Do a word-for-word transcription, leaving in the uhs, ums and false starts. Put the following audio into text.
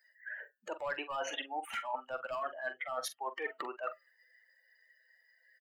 The body was removed from the ground and transported to the